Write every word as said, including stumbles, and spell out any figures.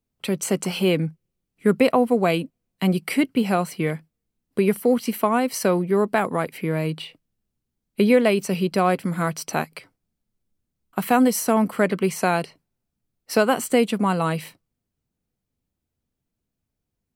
George said to him, "You're a bit overweight and you could be healthier, but you're forty-five, so you're about right for your age." A year later, he died from a heart attack. I found this so incredibly sad. So at that stage of my life,